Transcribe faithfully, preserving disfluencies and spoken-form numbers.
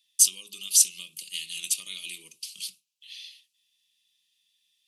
بس برضه نفس المبدأ يعني هنتفرج عليه برضه.